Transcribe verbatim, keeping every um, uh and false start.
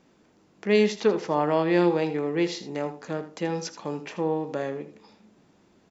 please look for Royal when you reach Narcotics Control Bureau